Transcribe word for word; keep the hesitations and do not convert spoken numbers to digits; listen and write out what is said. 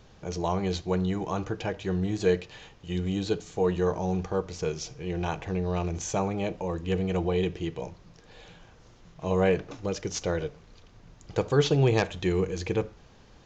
As long as when you unprotect your music, you use it for your own purposes. You're not turning around and selling it or giving it away to people. All right, let's get started. The first thing we have to do is get a